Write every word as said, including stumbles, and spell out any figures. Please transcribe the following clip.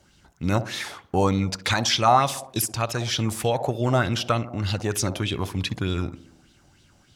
Ne? Und Kein Schlaf ist tatsächlich schon vor Corona entstanden, hat jetzt natürlich aber vom Titel